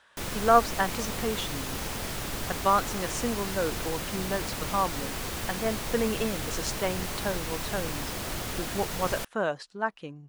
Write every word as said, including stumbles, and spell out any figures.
He loves anticipations, advancing a single note or a few notes of harmony, and then filling in the sustained tone or tones with what was at first lacking.